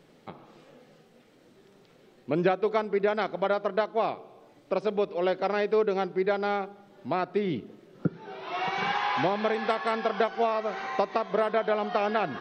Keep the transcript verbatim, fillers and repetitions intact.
menjatuhkan pidana kepada terdakwa tersebut. Oleh karena itu dengan pidana mati, memerintahkan terdakwa tetap berada dalam tahanan.